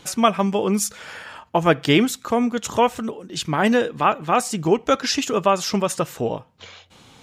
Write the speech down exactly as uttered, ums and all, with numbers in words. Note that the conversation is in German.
Mal haben wir uns auf der Gamescom getroffen und ich meine, war, war es die Goldberg-Geschichte oder war es schon was davor?